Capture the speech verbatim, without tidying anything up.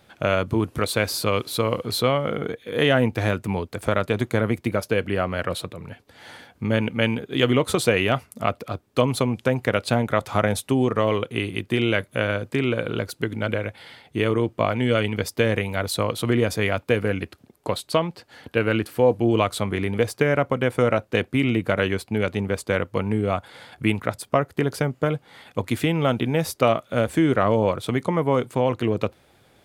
uh, budprocess så, så, så är jag inte helt emot det. För att jag tycker att det viktigaste är att bli av med Rosatom nu. Men, men jag vill också säga att, att de som tänker att kärnkraft har en stor roll i, i tillägg, äh, tilläggsbyggnader i Europa, nya investeringar, så, så vill jag säga att det är väldigt kostsamt. Det är väldigt få bolag som vill investera på det för att det är billigare just nu att investera på nya vindkraftspark till exempel. Och i Finland i nästa äh, fyra år, så vi kommer få Olkiluoto